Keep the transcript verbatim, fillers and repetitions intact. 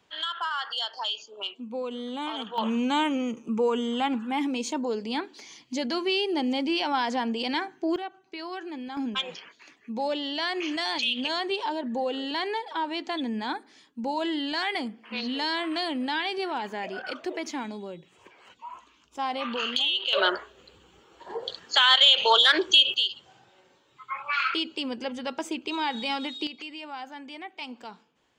ना पा दिया था इसमें। बोलन न बोलन मैं हमेशा बोलती हाँ जदों भी नन्ने की आवाज़ आती है ना पूरा प्योर नन्ना हुंदा है। बोलन न न दी अगर बोलन आवे तो नन्ना, बोलन लन नाने की आवाज़ आ रही है, इत्थों पहचानो वर्ड सारे बोलन। ठीक है मैम। सारे बोलन टीटी। टीटी मतलब जो आप सीटी मारते हैं उहदे टीटी की आवाज़ आती है ना टैंका,